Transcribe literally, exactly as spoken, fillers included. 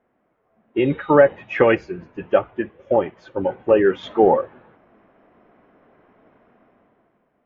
Incorrect choices deducted points from a player's score.